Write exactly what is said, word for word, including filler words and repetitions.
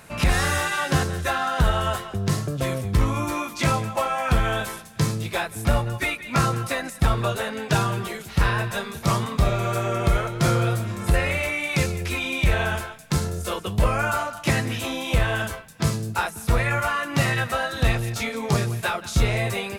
Canada, you've proved your worth. You got snow peak mountains tumbling down, you've had them from birth. Say it clear so the world can hear. I swear I never left you without shedding